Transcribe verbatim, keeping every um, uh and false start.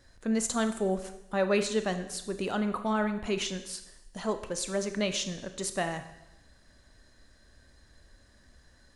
From this time forth, I awaited events with the uninquiring patience, the helpless resignation of despair.